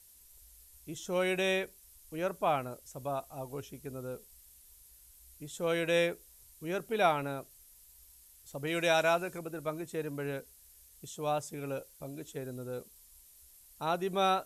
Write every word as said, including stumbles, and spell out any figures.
ഈശോയുടെ ഉയർപ്പാണ് സഭ ആഘോഷിക്കുന്നത്. ഈശോയുടെ ഉയർപ്പിലാണ് സഭയുടെ ആരാധനക്രമത്തിൽ പങ്കുചേരുമ്പോൾ വിശ്വാസികൾ പങ്കുചേരുന്നത്. ആദിമ